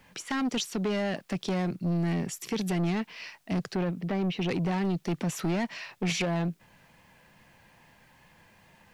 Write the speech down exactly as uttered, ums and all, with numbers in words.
Pisałam też sobie takie stwierdzenie, które wydaje mi się, że idealnie tutaj pasuje, że